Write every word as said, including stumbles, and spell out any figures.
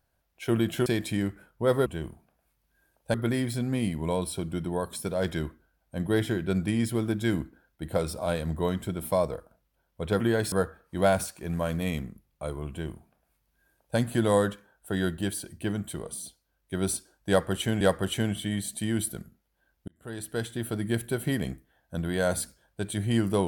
Truly, truly, I say to you, whoever do, that believes in me will also do the works that I do, and greater than these will they do, because I am going to the Father. Whatever I say you ask in my name, I will do. Thank you, Lord, for your gifts given to us. Give us the opportunity, opportunities to use them. We pray especially for the gift of healing, and we ask that you heal those